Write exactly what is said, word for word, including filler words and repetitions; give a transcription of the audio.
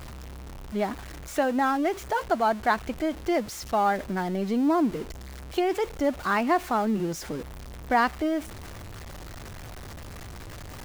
Yeah. So now let's talk about practical tips for managing mom guilt. Here's a tip I have found useful. Practice